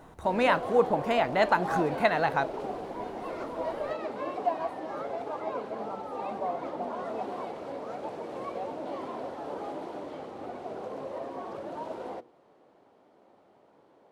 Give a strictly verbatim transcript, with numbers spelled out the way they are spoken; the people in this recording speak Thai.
ผมไม่อยากพูดผมแค่อยากได้ตังค์คืนแค่นั้นแหละครับ